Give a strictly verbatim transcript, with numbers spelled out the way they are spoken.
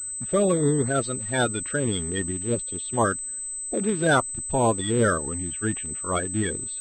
A fellow who hasn't had the training may be just as smart, but he's apt to paw the air when he's reaching for ideas.